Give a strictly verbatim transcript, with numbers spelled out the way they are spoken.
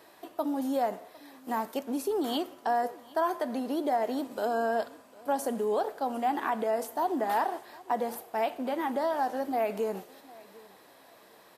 pengujian. Nah, kit di sini uh, telah terdiri dari uh, prosedur, kemudian ada standar, ada spek, dan ada larutan reagen.